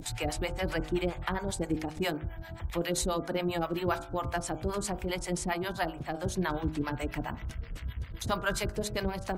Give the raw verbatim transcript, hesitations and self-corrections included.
que ás veces require anos de dedicación. Por eso o premio abriu as portas a todos aqueles ensaios realizados na última década. Son proxectos que non están